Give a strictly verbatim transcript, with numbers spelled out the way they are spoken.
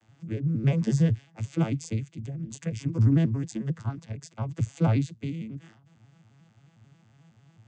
We're meant as a, a flight safety demonstration, but remember, it's in the context of the flight being